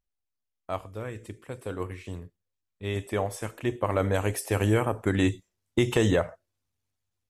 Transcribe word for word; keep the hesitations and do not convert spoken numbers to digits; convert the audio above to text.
Arda était plate à l'origine et était encerclée par la mer extérieure appelée Écaïa.